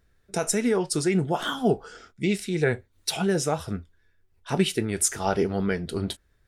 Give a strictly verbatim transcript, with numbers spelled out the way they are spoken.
tatsächlich auch zu sehen, wow, wie viele tolle Sachen habe ich denn jetzt gerade im Moment und